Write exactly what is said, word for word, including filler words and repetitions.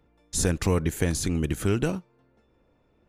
central defending midfielder,